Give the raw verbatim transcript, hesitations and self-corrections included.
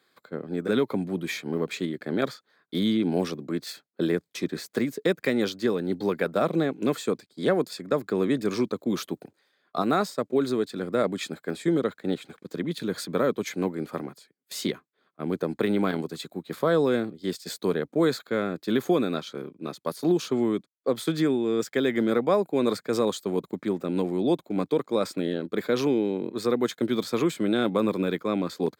в недалеком будущем и вообще e-commerce, и, может быть, лет через тридцать. Это, конечно, дело неблагодарное, но все-таки я вот всегда в голове держу такую штуку. О нас, о пользователях, да, обычных консюмерах, конечных потребителях собирают очень много информации. Все. А мы там принимаем вот эти куки-файлы, есть история поиска, телефоны наши нас подслушивают. Обсудил с коллегами рыбалку, он рассказал, что вот купил там новую лодку, мотор классный. Прихожу за рабочий компьютер, сажусь, у меня баннерная реклама с лодкой.